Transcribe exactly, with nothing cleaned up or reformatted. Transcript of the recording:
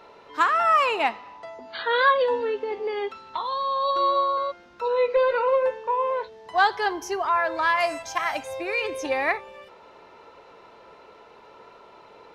Hi! Hi, oh my goodness. Oh, oh my god, oh my gosh. Welcome to our live chat experience here.